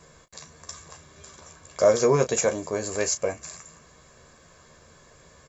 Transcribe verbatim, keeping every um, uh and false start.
как зовут эту черненькую из всп